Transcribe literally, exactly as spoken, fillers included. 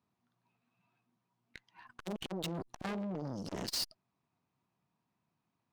I can do only this.